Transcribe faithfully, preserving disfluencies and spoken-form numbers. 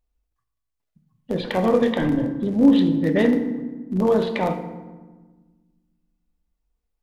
Pescador de canya i músic de vent no els cal.